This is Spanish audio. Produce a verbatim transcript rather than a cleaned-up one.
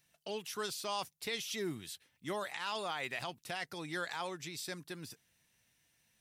Ultra Soft Tissues, your ally to help tackle your allergy symptoms